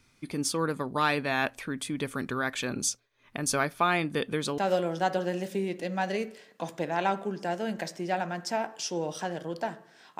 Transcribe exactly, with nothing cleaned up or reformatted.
you can sort of arrive at through two different directions. And so I find that there's a... Los datos del déficit en Madrid, Cospedal ha ocultado en Castilla-La Mancha su hoja de ruta.